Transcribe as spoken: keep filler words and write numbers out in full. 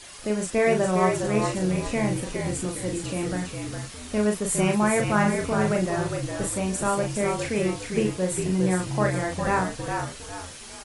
There was very little alteration in the appearance of the dismal city chamber. There was the same wire-blind reporter window, the same solitary tree, leafless in the narrow courtyard without.